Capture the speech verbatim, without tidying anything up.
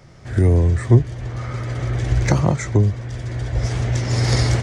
热说，炸说。